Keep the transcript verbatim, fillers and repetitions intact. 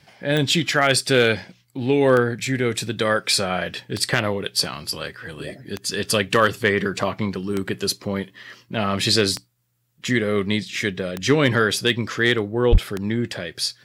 And she tries to lure Judo to the dark side. It's kind of what it sounds like, really. Yeah. It's it's like Darth Vader talking to Luke at this point. Um, she says Judo needs should uh, join her so they can create a world for new types.